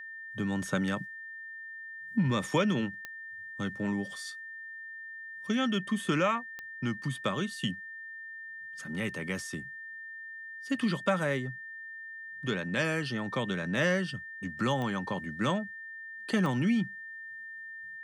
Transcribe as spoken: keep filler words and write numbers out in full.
demande Samia. Ma foi non, répond l'ours. Rien de tout cela ne pousse par ici. Samia est agacée. C'est toujours pareil. De la neige et encore de la neige, du blanc et encore du blanc. Quel ennui!